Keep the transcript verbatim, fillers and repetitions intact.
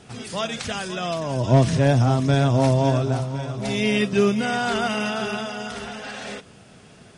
باریکالله آخه همه عالم میدونن